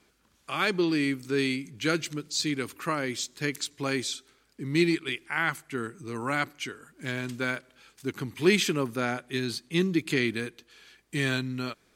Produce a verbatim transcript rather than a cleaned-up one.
I believe the judgment seat of Christ takes place immediately after the rapture, and that the completion of that is indicated in